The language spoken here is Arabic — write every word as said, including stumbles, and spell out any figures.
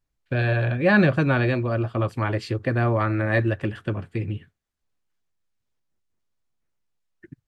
فيعني خدنا على جنب وقال لي خلاص معلش وكده، وهنعيد لك الاختبار تاني.